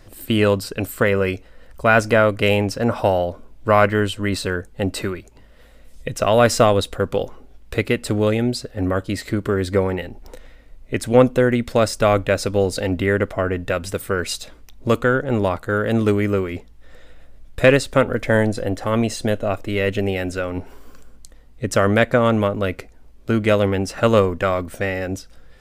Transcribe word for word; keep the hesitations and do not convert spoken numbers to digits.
Fields, and Fraley, Glasgow, Gaines, and Hall, Rogers, Reeser, and Toohey. It's all I saw was purple. Pickett to Williams, and Marquise Cooper is going in. It's one thirty plus dog decibels, and Deer Departed dubs the first. Looker and Locker and Louie Louie. Pettis punt returns, and Tommy Smith off the edge in the end zone. It's our Mecca on Montlake, Lou Gellerman's Hello, Dog fans.